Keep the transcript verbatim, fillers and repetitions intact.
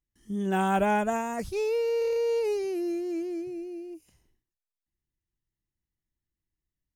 La da da hee.